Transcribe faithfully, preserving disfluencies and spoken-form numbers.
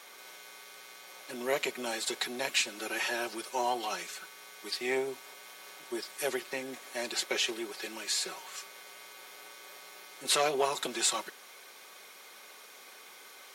and recognize the connection that I have with all life, with you, with everything, and especially within myself. And so I welcome this opportunity.